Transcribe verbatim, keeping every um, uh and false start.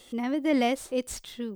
Nevertheless, it's true.